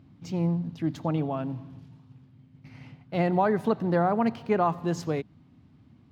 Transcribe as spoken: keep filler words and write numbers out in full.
eighteen through twenty-one. And while you're flipping there, I want to kick it off this way.